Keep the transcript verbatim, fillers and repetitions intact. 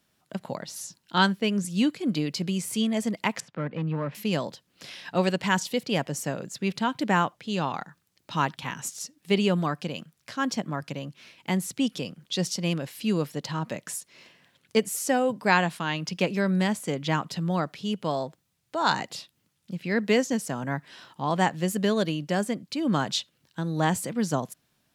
of course, on things you can do to be seen as an expert in your field. Over the past fifty episodes, we've talked about P R, podcasts, video marketing, content marketing, and speaking, just to name a few of the topics. It's so gratifying to get your message out to more people, but if you're a business owner, all that visibility doesn't do much unless it results